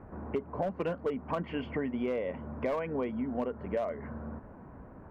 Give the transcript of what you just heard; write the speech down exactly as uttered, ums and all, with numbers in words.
It confidently punches through the air, going where you want it to go.